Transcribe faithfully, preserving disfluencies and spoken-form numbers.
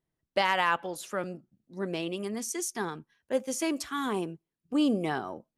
bad apples from remaining in the system. But at the same time, we know